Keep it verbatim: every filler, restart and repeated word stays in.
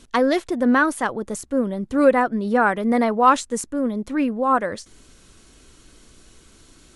I lifted the mouse out with a spoon and threw it out in the yard, and then I washed the spoon in three waters.